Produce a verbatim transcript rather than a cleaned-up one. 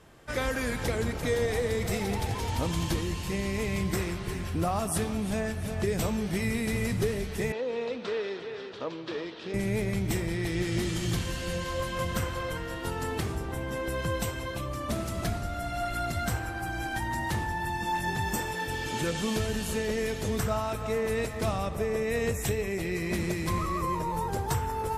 कड़ करके ही हम देखेंगे, लाजिम है कि हम भी देखेंगे, हम देखेंगे। जब अर्ज़े खुदा के काबे से